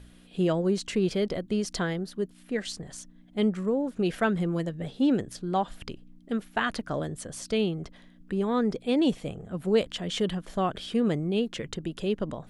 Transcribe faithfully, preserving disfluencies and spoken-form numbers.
He always treated at these times with fierceness, and drove me from him with a vehemence lofty, emphatical, and sustained, beyond anything of which I should have thought human nature to be capable.